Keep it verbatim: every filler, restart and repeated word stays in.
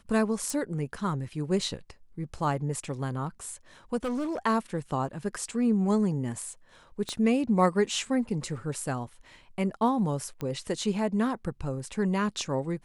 "But I will certainly come if you wish it," replied Mister Lennox, with a little afterthought of extreme willingness, which made Margaret shrink into herself and almost wish that she had not proposed her natural request.